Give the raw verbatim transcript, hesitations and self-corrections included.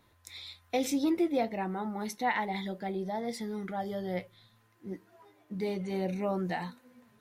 El siguiente diagrama muestra a las localidades en un radio de de de Ronda.